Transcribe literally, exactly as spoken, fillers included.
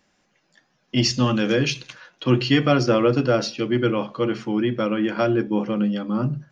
ایسنا نوشت: ترکیه بر ضرورت دستیابی به راهکار فوری برای حل بحران یمن